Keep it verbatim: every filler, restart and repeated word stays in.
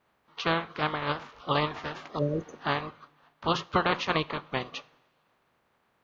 Picture cameras, lenses, lights and post-production equipment.